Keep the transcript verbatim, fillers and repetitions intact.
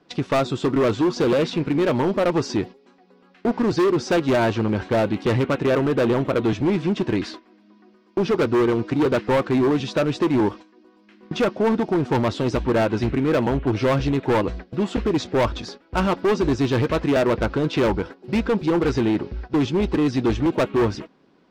que faço sobre o azul celeste em primeira mão para você. O Cruzeiro segue ágil no mercado e quer repatriar um medalhão para dois mil e vinte e três. O jogador é um cria da Toca e hoje está no exterior. De acordo com informações apuradas em primeira mão por Jorge Nicola, do Super Esportes, a Raposa deseja repatriar o atacante Elber, bicampeão brasileiro, dois mil e treze e dois mil e quatorze,